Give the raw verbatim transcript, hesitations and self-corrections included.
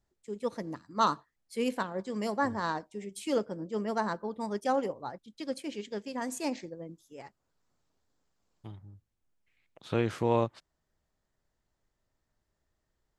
就就很难嘛，所以反而就没有办法，就是去了可能就没有办法沟通和交流了，这这个确实是个非常现实的问题。嗯，所以说。